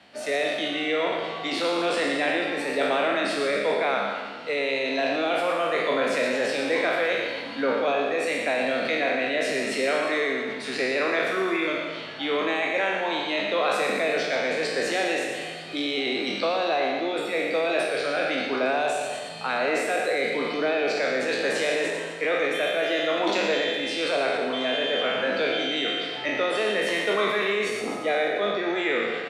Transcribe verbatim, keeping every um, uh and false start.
Se ha adquirido, hizo unos seminarios que se llamaron en su época eh, las nuevas formas de comercialización de café, lo cual desencadenó que en Armenia se hiciera un, sucediera un efluvio y un gran movimiento acerca de los cafés especiales y, y toda la industria y todas las personas vinculadas a esta eh, cultura de los cafés especiales creo que está trayendo muchos beneficios a la comunidad del departamento del Quindío. Entonces me siento muy feliz de haber contribuido